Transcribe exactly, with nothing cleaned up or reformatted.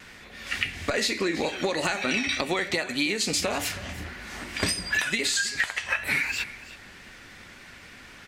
Basically, what what'll happen, I've worked out the gears and stuff. This